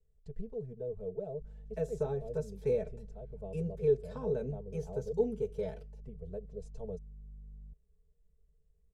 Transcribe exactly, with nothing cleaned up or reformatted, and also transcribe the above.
Es säuft das Pferd. In Pilkallen ist es umgekehrt.